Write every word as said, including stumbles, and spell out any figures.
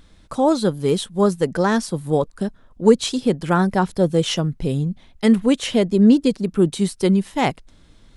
Cause of this was the glass of vodka which he had drunk after the champagne and which had immediately produced an effect.